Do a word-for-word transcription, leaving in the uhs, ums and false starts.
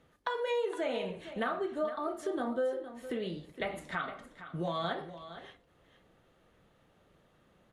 Amazing. Now we go on to number three. Let's count. One,